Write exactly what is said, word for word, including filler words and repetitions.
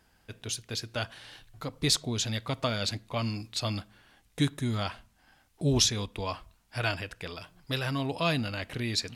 että jos sitten sitä piskuisen ja katajaisen kansan kykyä uusiutua hädän hetkellä. Meillähän on ollut aina nämä kriisit